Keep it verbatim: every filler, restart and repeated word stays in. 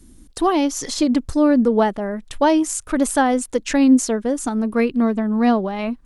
Twice, she deplored the weather, twice criticized the train service on the Great Northern Railway,